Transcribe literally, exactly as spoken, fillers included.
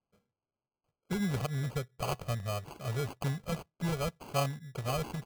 Irgendwie hatten sich jetzt Satan hat, also ich bin erst hier rechts dran, dreißig